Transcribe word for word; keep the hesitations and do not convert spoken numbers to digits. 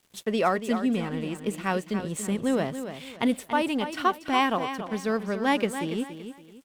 for the Arts and Humanities is housed in East Saint Louis, and it's fighting a tough battle to preserve her legacy